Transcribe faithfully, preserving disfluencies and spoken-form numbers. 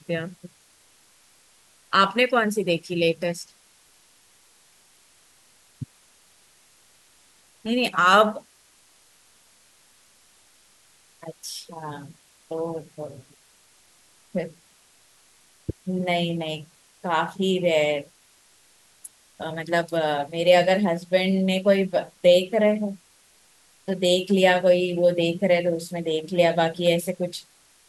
या आपने कौन सी देखी लेटेस्ट? नहीं नहीं आप। अच्छा। ओ, ओ, फिर- नहीं नहीं, काफी रेयर। मतलब अ, मेरे अगर हस्बैंड ने कोई ब- देख रहे हो तो देख लिया, कोई वो देख रहे तो उसमें देख लिया, बाकी ऐसे कुछ